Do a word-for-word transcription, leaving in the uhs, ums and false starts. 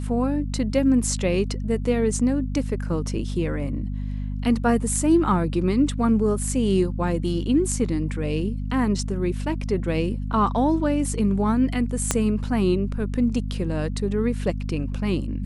For to demonstrate that there is no difficulty herein, and by the same argument one will see why the incident ray and the reflected ray are always in one and the same plane perpendicular to the reflecting plane.